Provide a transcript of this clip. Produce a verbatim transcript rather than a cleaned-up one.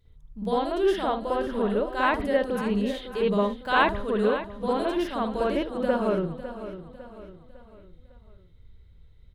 বনজ সম্পদ হল কাঠজাত জিনিস এবং কাঠ হল বনজ সম্পদের উদাহরণ।